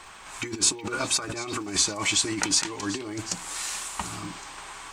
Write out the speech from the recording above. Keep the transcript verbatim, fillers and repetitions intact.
do this a little bit upside down for myself just so you can see what we're doing. Um,